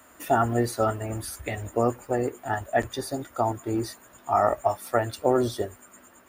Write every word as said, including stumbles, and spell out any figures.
Family surnames in Berkeley and adjacent counties are of French origin.